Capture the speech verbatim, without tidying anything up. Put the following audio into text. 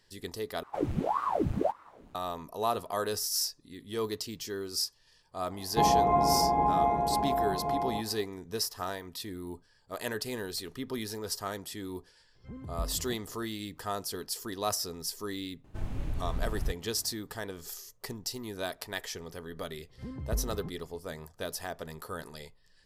you can take out. Um, a lot of artists, yoga teachers, uh, musicians, um, speakers, people using this time to, uh, entertainers, you know, people using this time to uh, stream free concerts, free lessons, free um, everything, just to kind of continue that connection with everybody. That's another beautiful thing that's happening currently.